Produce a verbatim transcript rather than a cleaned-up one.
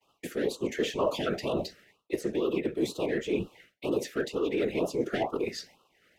for its nutritional content, its ability to boost energy, and its fertility-enhancing properties.